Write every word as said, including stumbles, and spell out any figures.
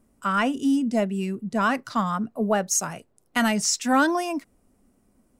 I E W dot com website. And I strongly encourage